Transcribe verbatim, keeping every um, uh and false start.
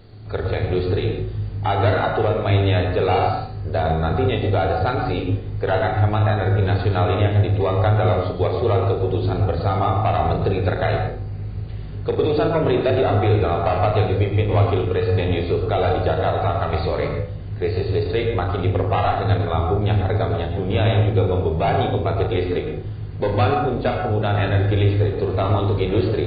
kerja industri. Agar aturan mainnya jelas dan nantinya juga ada sanksi, Gerakan Hemat Energi Nasional ini akan dituangkan dalam sebuah surat keputusan bersama para menteri terkait. Keputusan pemerintah diambil dalam rapat yang dipimpin Wakil Presiden Yusuf Kala di Jakarta Kamis sore. Krisis listrik makin diperparah dengan melambungnya harga minyak dunia yang juga membebani pembangkit listrik. Beban puncak penggunaan energi listrik, terutama untuk industri,